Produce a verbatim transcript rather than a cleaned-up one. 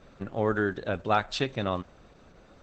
and ordered a black chicken on